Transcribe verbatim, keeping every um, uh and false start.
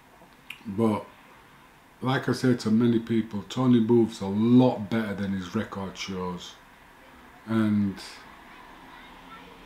But like I said to many people, Tony Booth's a lot better than his record shows. And